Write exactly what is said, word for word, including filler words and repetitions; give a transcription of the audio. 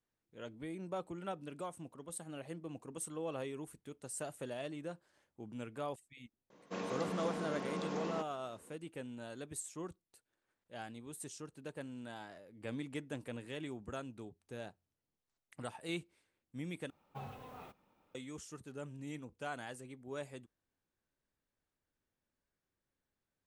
راكبين بقى كلنا بنرجعوا في ميكروباص، احنا رايحين بميكروباص اللي هو الهيروف التويوتا السقف العالي ده، وبنرجعوا فيه. فروحنا واحنا راجعين، الولا فادي كان لابس شورت. يعني بص الشورت ده كان جميل جدا، كان غالي وبراند وبتاع. راح ايه، ميمي كان ايوه الشورت ده منين وبتاع، انا عايز اجيب واحد.